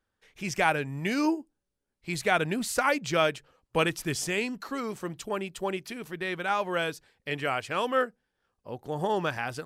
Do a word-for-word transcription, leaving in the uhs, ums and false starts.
He's got a new, he's got a new side judge, but it's the same crew from twenty twenty-two for David Alvarez and Josh Helmer. Oklahoma hasn't